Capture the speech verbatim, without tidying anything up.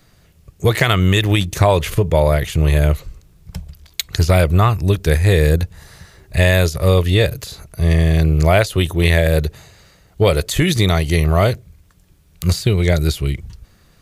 what kind of midweek college football action we have, because I have not looked ahead as of yet. And last week we had, what, a Tuesday night game, right? Let's see what we got this week.